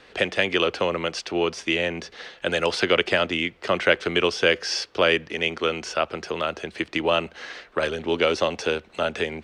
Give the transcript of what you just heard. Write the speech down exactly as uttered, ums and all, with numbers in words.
Pentangular tournaments towards the end, and then also got a county contract for Middlesex, played in England up until nineteen fifty-one. Ray Lindwall goes on to nineteen